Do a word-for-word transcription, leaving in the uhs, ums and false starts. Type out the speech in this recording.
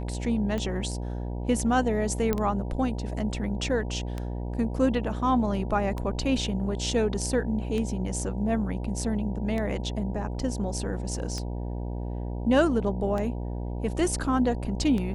extreme measures. His mother, as they were on the point of entering church, concluded a homily by a quotation which showed a certain haziness of memory concerning the marriage and baptismal services. "No, little boy, if this conduct continues,